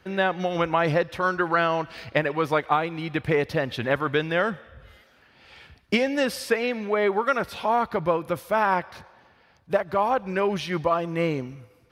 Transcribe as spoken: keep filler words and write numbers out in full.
In that moment, my head turned around, and it was like, I need to pay attention. Ever been there? In this same way, we're going to talk about the fact that God knows you by name.